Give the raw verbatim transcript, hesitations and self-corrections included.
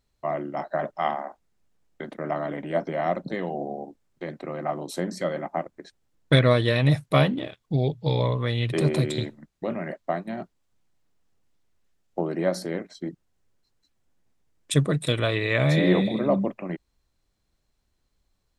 a la ga- a- dentro de las galerías de arte o dentro de la docencia de las artes. Pero allá en España o, o venirte hasta aquí. Eh, bueno, en España podría ser, sí. Sí, porque la idea Sí, ocurre la es, oportunidad.